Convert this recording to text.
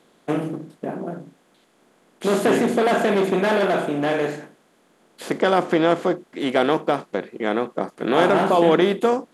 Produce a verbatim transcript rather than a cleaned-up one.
Ya, bueno. No sé sí. si fue la semifinal o la final esa. Sé que la final fue y ganó Casper, y ganó Casper. No Ajá, era el favorito. Sí.